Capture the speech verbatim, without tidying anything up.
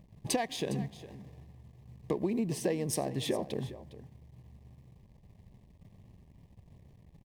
protection, but we need to stay inside the shelter.